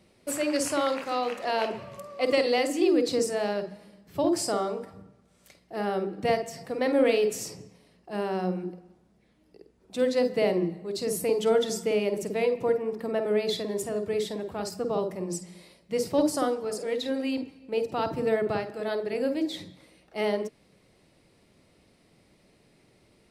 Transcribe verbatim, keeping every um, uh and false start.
We'll sing a song called um, Ederlezi, which is a folk song um, that commemorates um, György Den, which is Saint George's Day, and it's a very important commemoration and celebration across the Balkans. This folk song was originally made popular by Goran Bregović, and